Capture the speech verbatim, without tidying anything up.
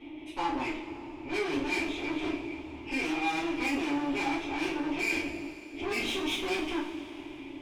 Spotlight. Very nice, okay. Hey, uh, again, uh, yeah, I don't care. Please subscribe to